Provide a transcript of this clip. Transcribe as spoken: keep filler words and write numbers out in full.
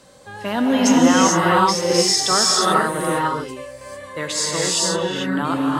Families now face this stark reality. Their soldier may not